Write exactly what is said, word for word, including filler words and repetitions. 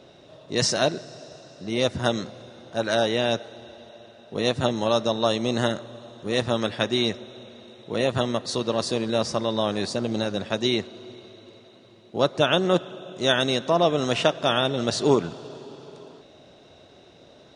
يسأل ليفهم الآيات ويفهم مراد الله منها ويفهم الحديث ويفهم مقصود رسول الله صلى الله عليه وسلم من هذا الحديث. والتعنت يعني طلب المشقة على المسؤول،